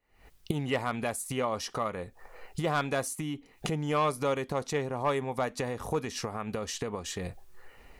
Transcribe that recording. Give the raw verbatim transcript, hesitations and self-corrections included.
این یه همدستی آشکاره، یه همدستی که نیاز داره تا چهره‌های موجه خودش رو هم داشته باشه.